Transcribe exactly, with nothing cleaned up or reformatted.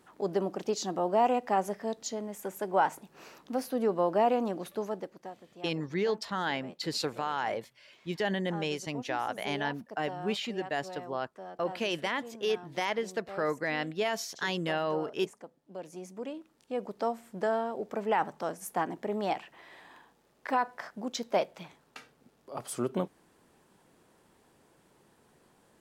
От Демократична България казаха, че не са съгласни. В Студио България ни гостува депутатът Яна. In real time to survive. You've done an amazing job and I'm, I wish you the best of luck. Okay, that's it. That is the program. Yes, I know. It... бързи избори и е готов да управлява, т.е. да стане премиер. Как го четете? Абсолютно.